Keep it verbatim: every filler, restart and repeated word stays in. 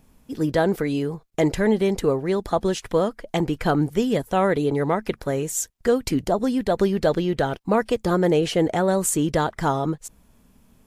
done for you, and turn it into a real published book and become the authority in your marketplace, go to w w w dot market domination l l c dot com.